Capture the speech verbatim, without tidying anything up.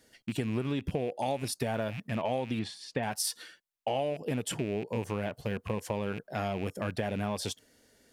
You can literally pull all this data and all these stats all in a tool over at Player Profiler uh, with our data analysis.